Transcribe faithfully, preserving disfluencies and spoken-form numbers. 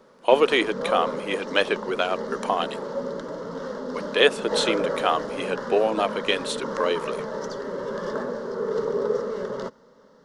Poverty had come, he had met it without repining. When death had seemed to come, he had borne up against it bravely.